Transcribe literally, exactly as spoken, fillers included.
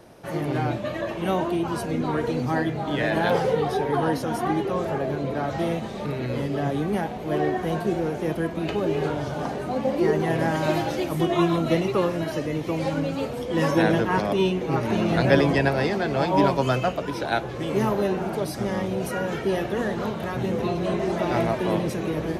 And, uh, you know, Katie's been working hard. Yeah. Na, sa rehearsals dito, talagang grabe. Mm. And uh, yun nga, well, thank you to the theater people. Uh, kaya niya na abot din yung ganito, sa ganitong level ng acting. Mm. acting Ang galing niya na ngayon, ano? Hindi lang kumanta, pati sa acting. Yeah, well, because nga yung sa theater, no? Grabe ang training, yung training sa theater.